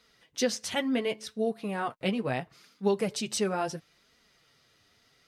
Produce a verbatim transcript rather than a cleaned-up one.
Just ten minutes walking out anywhere will get you two hours of